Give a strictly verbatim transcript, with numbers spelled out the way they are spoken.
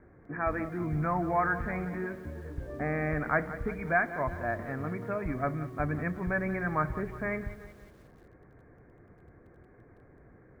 how they do no water changes, and I just piggybacked off that. And let me tell you, I've been, I've been implementing it in my fish tanks.